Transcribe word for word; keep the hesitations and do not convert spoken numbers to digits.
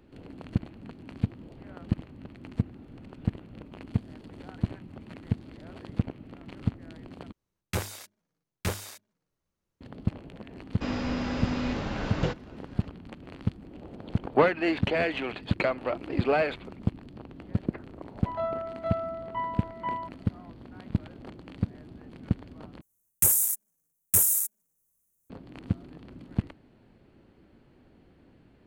Where did these casualties come from, these last ones?